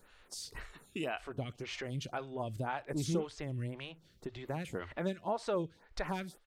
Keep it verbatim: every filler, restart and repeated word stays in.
yeah. for Doctor Strange. I love that. It's mm-hmm. so Sam Raimi to do that. True. And then also to have